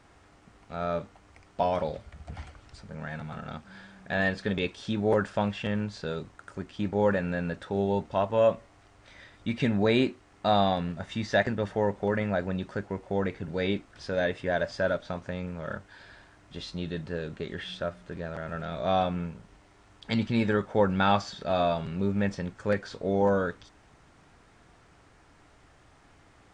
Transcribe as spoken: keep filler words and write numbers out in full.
uh, bottle, something random, I don't know. And then it's going to be a keyboard function, so click keyboard and then the tool will pop up. You can wait um, a few seconds before recording, like when you click record it could wait, so that if you had to set up something or just needed to get your stuff together, I don't know. Um, and you can either record mouse um, movements and clicks or